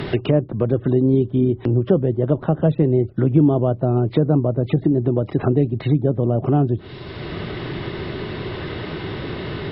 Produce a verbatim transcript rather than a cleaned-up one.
The cat butterfly ki Nuchobe Jacob Kakashini, Lugima Bata, Chetan Bata, Chesin, and the Batandeki Tijadola Kranzi.